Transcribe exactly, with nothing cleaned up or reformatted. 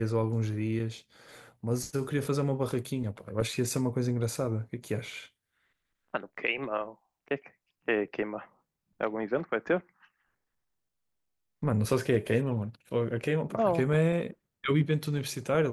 ou alguns dias, mas eu queria fazer uma barraquinha, pá. Eu acho que ia ser uma coisa engraçada. O que é que achas? Mano, queima. O que é que é queima? É algum evento que vai ter? Mano, não sabes o que é a queima, mano? Pô, A queima, pá, a Não. queima é, é o evento universitário